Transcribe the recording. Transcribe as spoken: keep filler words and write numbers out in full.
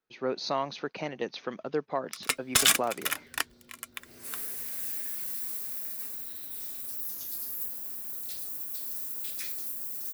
wrote songs for candidates from other parts of Yugoslavia.